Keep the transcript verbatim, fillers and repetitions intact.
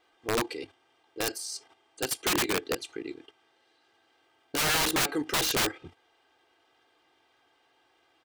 Okay, that's that's pretty good. That's pretty good. Now here's my compressor.